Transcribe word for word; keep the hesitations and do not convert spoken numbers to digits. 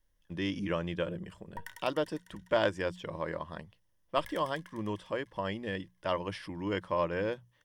ایرانی داره میخونه. البته تو بعضی از جاهای آهنگ. وقتی آهنگ رو نوت‌های پایینه، در واقع شروع کاره،